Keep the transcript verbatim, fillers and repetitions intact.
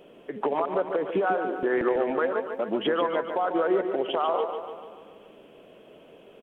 el comando especial de los bomberos, me pusieron el patio ahí esposado.